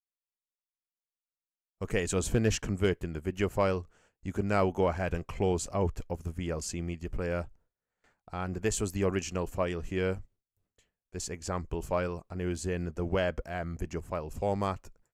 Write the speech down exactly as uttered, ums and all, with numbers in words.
Okay, so it's finished converting the video file. You can now go ahead and close out of the V L C media player. And this was the original file here, this example file, and it was in the WebM video file format.